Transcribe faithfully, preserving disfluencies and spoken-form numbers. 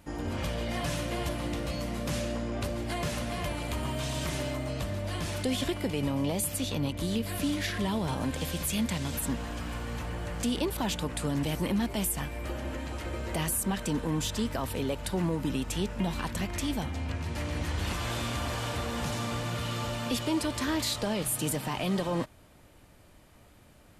Durch Rückgewinnung lässt sich Energie viel schlauer und effizienter nutzen. Die Infrastrukturen werden immer besser. Das macht den Umstieg auf Elektromobilität noch attraktiver. Ich bin total stolz, diese Veränderung